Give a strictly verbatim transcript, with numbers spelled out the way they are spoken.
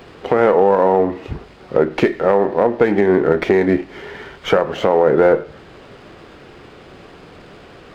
plant or um, a, I'm thinking a candy shop or something like that.